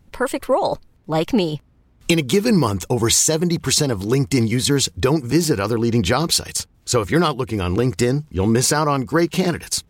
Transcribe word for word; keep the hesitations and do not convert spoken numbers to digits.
Perfect role. Like me. In a given month, over seventy percent of LinkedIn users don't visit other leading job sites. So if you're not looking on LinkedIn, you'll miss out on great candidates